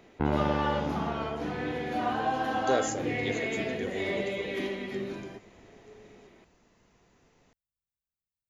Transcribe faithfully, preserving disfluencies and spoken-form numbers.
Да, Сам, я хочу тебе в улыбку.